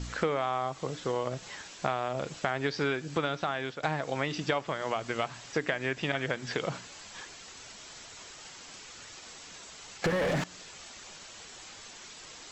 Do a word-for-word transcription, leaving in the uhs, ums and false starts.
课啊，或者说呃，反正就是不能上来就说，哎，我们一起交朋友吧，对吧？这感觉听上去很扯。对。